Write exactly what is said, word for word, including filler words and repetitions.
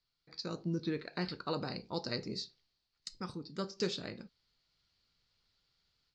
Terwijl het natuurlijk eigenlijk allebei altijd is. Maar goed, dat terzijde.